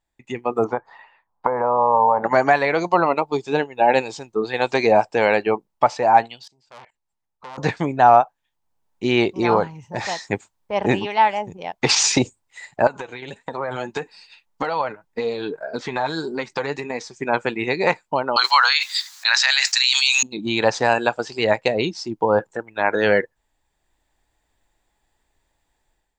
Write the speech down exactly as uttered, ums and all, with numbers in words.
tiempo entonces. Pero bueno, me, me alegro que por lo menos pudiste terminar en ese entonces y no te quedaste, ¿verdad? Yo pasé años sin saber cómo terminaba y, y No, bueno, eso está terrible ahora sí. sí, era terrible realmente. Pero bueno, el- al final la historia tiene ese final feliz de que, bueno, hoy por hoy, gracias al streaming y gracias a las facilidades que hay, sí podés terminar de ver.